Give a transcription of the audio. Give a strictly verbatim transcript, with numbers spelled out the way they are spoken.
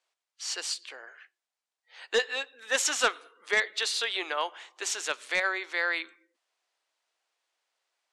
sister. This is a very, just so you know, this is a very, very